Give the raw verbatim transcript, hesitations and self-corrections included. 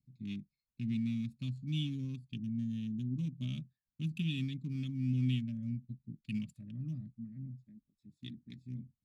que, que viene de Estados Unidos, que viene de, de Europa, pues que vienen con una moneda un poco que no está devaluada como la nuestra. Entonces, si el precio